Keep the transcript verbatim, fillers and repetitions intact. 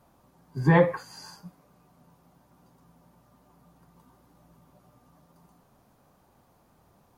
sechs,